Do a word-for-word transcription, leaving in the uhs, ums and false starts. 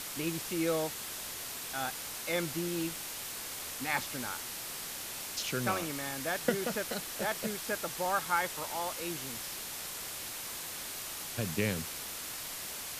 Navy SEAL, uh, M D, an astronaut. Sure I'm telling not. you, man, that dude set the, that dude set the bar high for all Asians. God damn.